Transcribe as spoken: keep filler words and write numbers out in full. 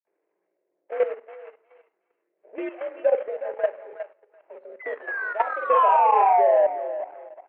We ended up getting arrested. That's because I was